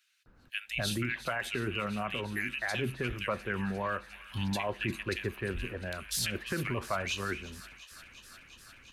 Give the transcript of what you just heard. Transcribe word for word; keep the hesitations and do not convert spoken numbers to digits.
And these factors are not only additive, but they're more multiplicative in a, in a simplified version.